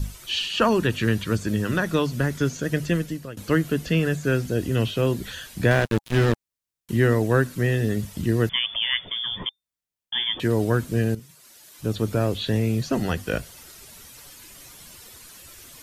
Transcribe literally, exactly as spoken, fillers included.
show that you're interested in him. And that goes back to Second Timothy like three fifteen. It says that, you know, show God that you're you're a workman and you're a, you're a workman that's without shame, something like that.